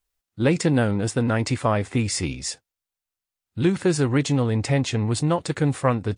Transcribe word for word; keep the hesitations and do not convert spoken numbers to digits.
later known as the ninety-five Theses. Luther's original intention was not to confront the